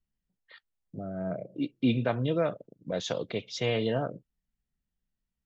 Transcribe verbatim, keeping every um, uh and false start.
Mà y- yên tâm nhất á, bà sợ kẹt xe vậy đó.